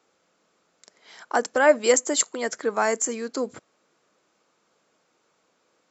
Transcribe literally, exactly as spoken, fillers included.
отправь весточку не открывается youtube